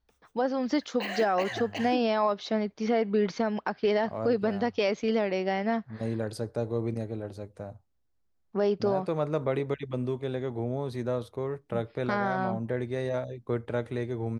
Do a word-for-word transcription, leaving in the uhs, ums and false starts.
बस उनसे छुप जाओ, छुपना ही है ऑप्शन, इतनी सारी भीड़ से हम अकेला और कोई क्या। बंदा कैसे ही लड़ेगा, है ना। नहीं लड़ सकता, कोई भी नहीं आके लड़ सकता। वही तो। मैं तो मतलब बड़ी बड़ी बंदूकें लेके घूमूं, सीधा उसको ट्रक पे लगाया, हाँ। माउंटेड किया, या कोई ट्रक लेके घूम